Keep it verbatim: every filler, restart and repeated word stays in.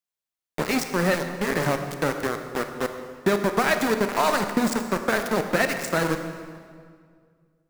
Police perhaps here to help instruct your workbook. They'll provide you with an all-inclusive professional bedding site with